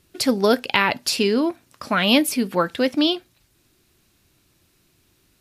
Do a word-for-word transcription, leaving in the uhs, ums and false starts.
to look at two clients who've worked with me.